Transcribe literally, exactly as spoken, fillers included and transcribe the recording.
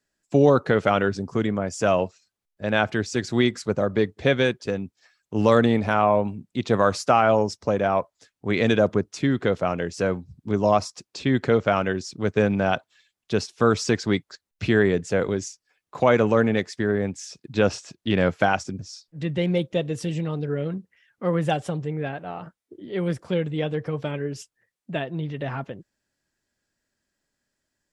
four co-founders, including myself. And after six weeks with our big pivot and learning how each of our styles played out, we ended up with two co-founders. So we lost two co-founders within that just first six week period. So it was quite a learning experience, just, you know, fastness. Did they make that decision on their own? Or was that something that uh, it was clear to the other co-founders that needed to happen?